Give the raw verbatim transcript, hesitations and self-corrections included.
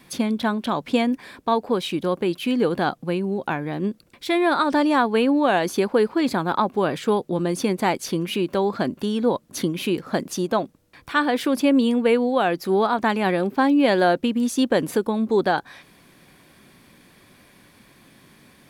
千张照片，包括许多被拘留的维吾尔人。升任澳大利亚维吾尔协会会长的奥布尔说，我们现在情绪都很低落，情绪很激动。他和数千名维吾尔族澳大利亚人翻阅了 B B C 本次公布的